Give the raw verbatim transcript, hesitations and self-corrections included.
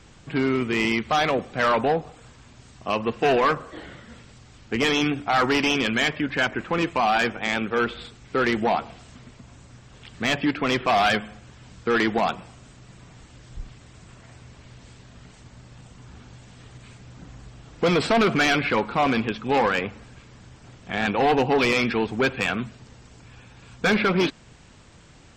to the final parable of the four, beginning our reading in Matthew chapter twenty-five and verse thirty-one. Matthew twenty-five, thirty-one. When the Son of Man shall come in his glory, and all the holy angels with him, then shall he